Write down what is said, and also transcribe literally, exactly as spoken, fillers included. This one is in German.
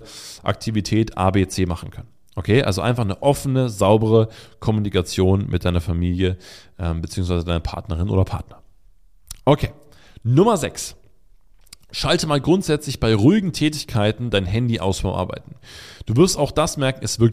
Aktivität A, B, C machen kann. Okay, also einfach eine offene, saubere Kommunikation mit deiner Familie ähm, beziehungsweise deiner Partnerin oder Partner. Okay, Nummer sechs. Schalte mal grundsätzlich bei ruhigen Tätigkeiten dein Handy aus beim Arbeiten. Du wirst auch das merken, es wirkt